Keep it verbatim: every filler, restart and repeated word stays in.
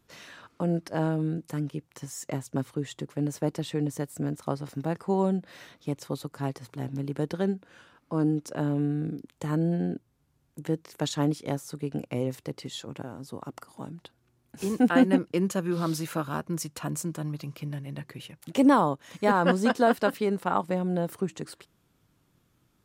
Und ähm, dann gibt es erstmal Frühstück. Wenn das Wetter schön ist, setzen wir uns raus auf den Balkon. Jetzt, wo es so kalt ist, bleiben wir lieber drin. Und ähm, dann wird wahrscheinlich erst so gegen elf der Tisch oder so abgeräumt. In einem Interview haben Sie verraten, Sie tanzen dann mit den Kindern in der Küche. Genau, ja, Musik läuft auf jeden Fall auch. Wir haben eine Frühstücksplaylist.